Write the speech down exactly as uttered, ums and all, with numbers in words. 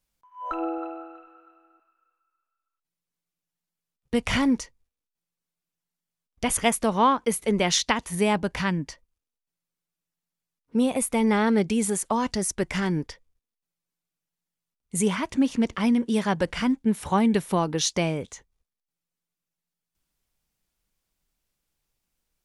Bekannt. Das Restaurant ist in der Stadt sehr bekannt. Mir ist der Name dieses Ortes bekannt. Sie hat mich mit einem ihrer bekannten Freunde vorgestellt.